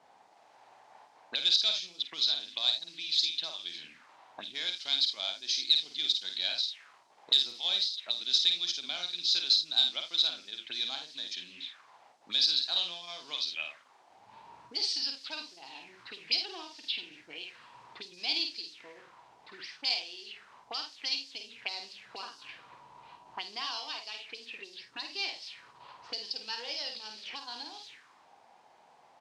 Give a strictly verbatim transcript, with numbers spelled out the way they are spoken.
The discussion was presented by N B C Television, and here, transcribed as she introduced her guest, is the voice of the distinguished American citizen and representative to the United Nations, Missus Eleanor Roosevelt. This is a program to give an opportunity to many people to say what they think and what. And now I'd like to introduce my guest, Senator Mario Montano,